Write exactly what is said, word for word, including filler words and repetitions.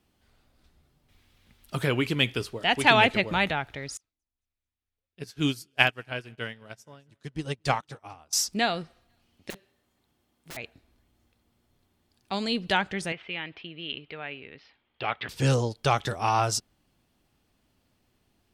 Okay, we can make this work. That's we how I pick my doctors. It's who's advertising during wrestling. You could be like Doctor Oz. No. The, right. Only doctors I see on T V do I use. Doctor Phil, Doctor Oz.